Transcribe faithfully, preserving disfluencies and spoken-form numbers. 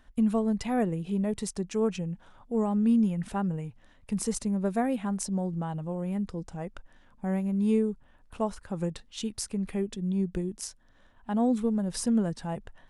Involuntarily he noticed a Georgian or Armenian family, consisting of a very handsome old man of Oriental type, wearing a new, cloth-covered sheepskin coat and new boots, an old woman of similar type,